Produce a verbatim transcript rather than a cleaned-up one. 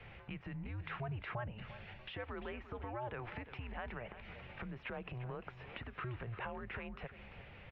It's a new twenty twenty Chevrolet Silverado fifteen hundred. From the striking looks to the proven powertrain tech.